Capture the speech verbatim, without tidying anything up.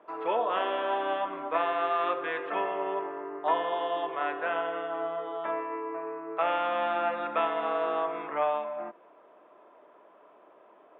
توام و به تو آمدم، قلبم را